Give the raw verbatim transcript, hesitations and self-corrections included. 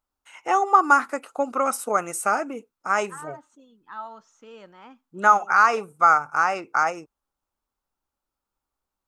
É uma marca que comprou a Sony, sabe? Aivo. Ah, sim, A O C, né? Não, Que Aiva, Ai Ai